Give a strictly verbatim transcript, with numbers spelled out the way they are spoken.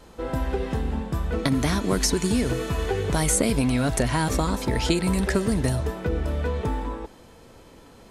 And that works with you by saving you up to half off your heating and cooling bill.